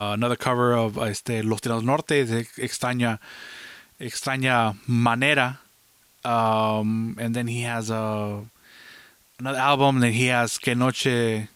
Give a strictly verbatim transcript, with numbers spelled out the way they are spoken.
Uh, another cover of este, Los Tiranos Norte, de Extraña, Extraña Manera. Um, and then he has a, another album. Then he has Que Noche,